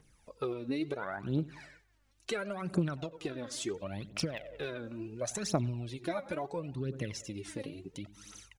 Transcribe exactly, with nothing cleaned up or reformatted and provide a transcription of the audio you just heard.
uh, dei brani che hanno anche una doppia versione, cioè uh, la stessa musica però con due testi differenti.